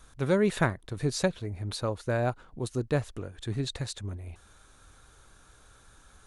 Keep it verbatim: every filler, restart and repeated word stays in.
The very fact of his settling himself there was the death blow to his testimony.